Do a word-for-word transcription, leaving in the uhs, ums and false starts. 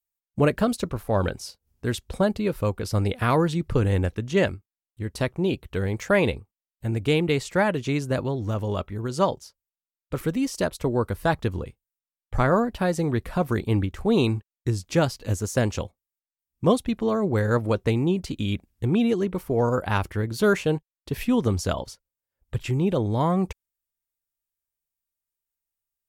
When it comes to performance, there's plenty of focus on the hours you put in at the gym, your technique during training, and the game day strategies that will level up your results. But for these steps to work effectively, prioritizing recovery in between is just as essential. Most people are aware of what they need to eat immediately before or after exertion to fuel themselves, but you need a long-term